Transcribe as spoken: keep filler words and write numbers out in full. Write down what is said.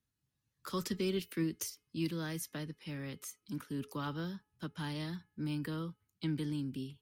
Cultivated fruits utilized by the parrots include guava, papaya, mango, and bilimbi.